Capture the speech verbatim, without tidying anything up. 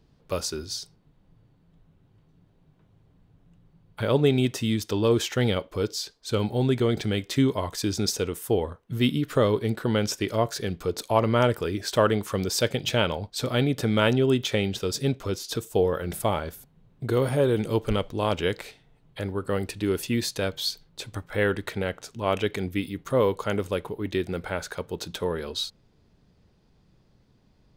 buses. I only need to use the low string outputs, so I'm only going to make two auxes instead of four. V E Pro increments the aux inputs automatically starting from the second channel, so I need to manually change those inputs to four and five. Go ahead and open up Logic, and we're going to do a few steps to prepare to connect Logic and V E Pro, kind of like what we did in the past couple tutorials.